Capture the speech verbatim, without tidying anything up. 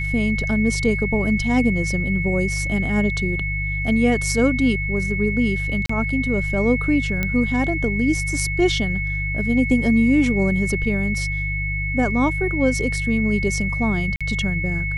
faint, unmistakable antagonism in voice and attitude, and yet so deep was the relief in talking to a fellow creature who hadn't the least suspicion of anything unusual in his appearance, that Lawford was extremely disinclined to turn back.